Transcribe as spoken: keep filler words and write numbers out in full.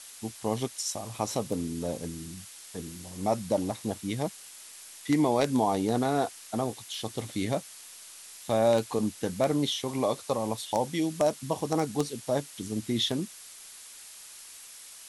بروجكتس على حسب ال- ال- المادة اللي احنا فيها. في مواد معينة أنا ما كنتش شاطر فيها، فكنت برمي الشغل أكتر على أصحابي وباخد أنا الجزء بتاع البرزنتيشن.